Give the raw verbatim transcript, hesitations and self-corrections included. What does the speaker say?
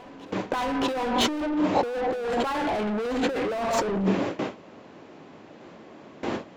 Tai Keong Choon, Ho Poh Fun and Wilfed Lawson.